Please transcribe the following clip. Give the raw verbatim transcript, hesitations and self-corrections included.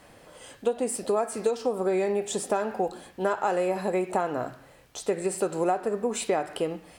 Do tej sytuacji doszło w rejonie przystanku na Alejach Rejtana. czterdziestodwulatek był świadkiem,